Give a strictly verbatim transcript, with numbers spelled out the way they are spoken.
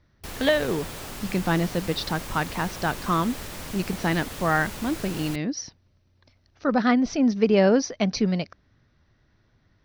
Hello! You can find us at bitch talk podcast dot com. You can sign up for our monthly e-news. For behind-the-scenes videos and two-minute